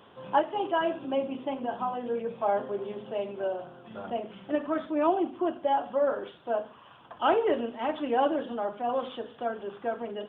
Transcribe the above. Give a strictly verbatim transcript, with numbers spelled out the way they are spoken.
I think I maybe sang the hallelujah part when you sang the no. thing. And of course, we only put that verse, but I didn't, actually others in our fellowship started discovering that